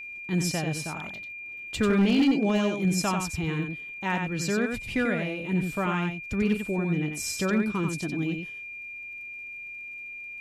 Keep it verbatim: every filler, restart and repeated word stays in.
and set aside. To remaining oil in saucepan, add reserved puree and fry three to four minutes, stirring constantly